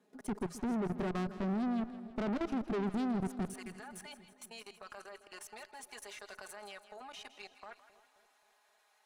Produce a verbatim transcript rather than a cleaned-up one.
Практику в службе здравоохранения продолжить проведение диспансеризации, снизить показатели смертности за счет оказания помощи при инфаркте.